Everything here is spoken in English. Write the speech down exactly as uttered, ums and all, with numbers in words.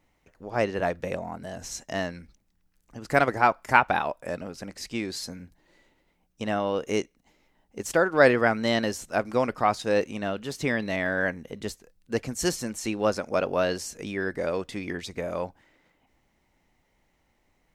why did I bail on this? And it was kind of a cop, cop out, and it was an excuse. And, you know, it it started right around then as I'm going to CrossFit, you know, just here and there. And it just, the consistency wasn't what it was a year ago, two years ago.